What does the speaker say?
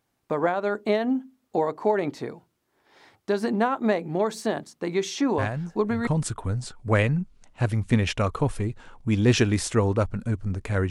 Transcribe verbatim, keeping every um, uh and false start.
but rather in or according to. Does it not make more sense that Yeshua and, would be... in consequence, when, having finished our coffee, we leisurely strolled up and opened the carriage